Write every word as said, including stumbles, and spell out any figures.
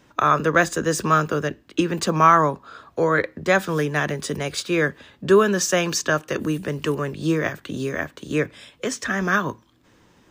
um, the rest of this month or the, even tomorrow, or definitely not into next year, doing the same stuff that we've been doing year after year after year. It's time out.